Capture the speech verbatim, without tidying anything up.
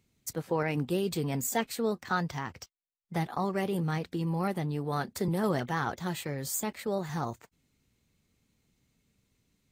before engaging in sexual contact. That already might be more than you want to know about Usher's sexual health.